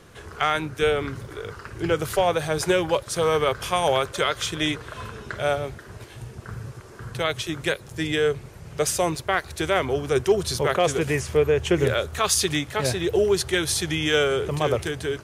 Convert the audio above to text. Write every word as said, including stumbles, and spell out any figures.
and um, you know, the father has no whatsoever power to actually uh, to actually get the uh, the sons back to them, or their daughters or back to them. Custodies for their children. Yeah, custody, custody yeah. always goes to the, uh, the mother. To, to, to,